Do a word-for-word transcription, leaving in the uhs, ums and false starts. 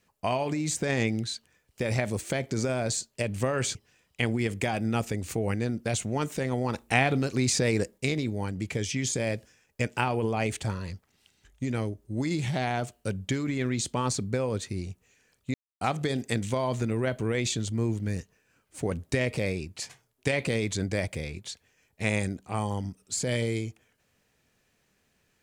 All these things that have affected us adverse, and we have gotten nothing for. And then that's one thing I want to adamantly say to anyone, because you said in our lifetime, you know, we have a duty and responsibility. You know, I've been involved in the reparations movement for decades, decades and decades. And um, say,